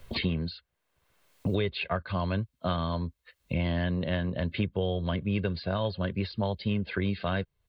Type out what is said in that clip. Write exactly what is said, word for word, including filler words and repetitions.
teams, which are common. Um, and, and, and people might be themselves, might be a small team, three, five